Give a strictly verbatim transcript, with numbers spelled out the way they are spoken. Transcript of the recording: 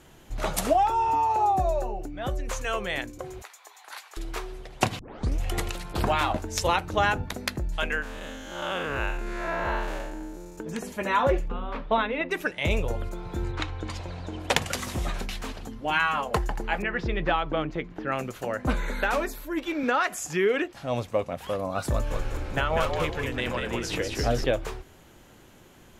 Whoa! Melting snowman. Wow. Slap clap under. Is this the finale? Um, hold on, I need a different angle. Wow. I've never seen a dog bone take the throne before. That was freaking nuts, dude. I almost broke my foot on the last one. Now I want paper to name one of these tricks. Let's go.